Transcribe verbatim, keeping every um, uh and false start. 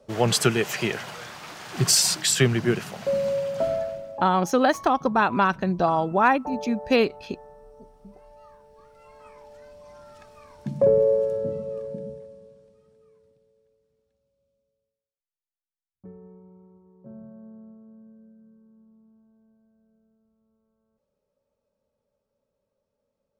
who wants to live here. It's extremely beautiful. Um, so let's talk about Mackendal. Why did you pick?